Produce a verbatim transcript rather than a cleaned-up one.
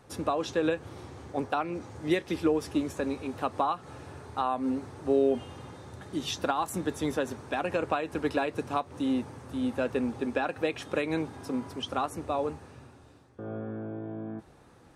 Baustelle. Und dann wirklich los ging es dann in Kapa, ähm, wo ich Straßen- bzw. Bergarbeiter begleitet habe, die, die da den, den Berg wegsprengen zum, zum Straßenbauen.